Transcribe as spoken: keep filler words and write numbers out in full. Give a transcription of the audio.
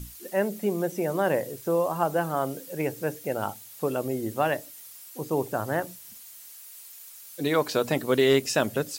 En timme senare så hade han resväskorna fulla med givare och så åkte han hem. Det är också, jag tänker på det exemplet